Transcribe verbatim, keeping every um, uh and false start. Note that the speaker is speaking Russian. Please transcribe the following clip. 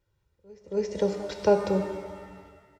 выстрел в пустоту